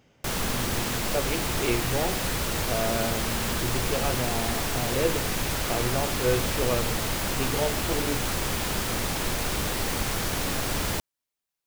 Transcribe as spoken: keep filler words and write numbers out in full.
fabrique et vend euh, des éclairages en, en L E D, par exemple euh, sur euh, des grandes tours de